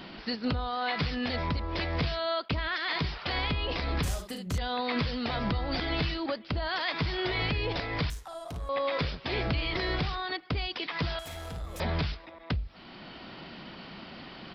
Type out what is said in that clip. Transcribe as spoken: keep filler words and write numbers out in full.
This is more than a typical kind of thing. Felt the Jones in my bones when you were touching me. Oh, didn't wanna take it slow.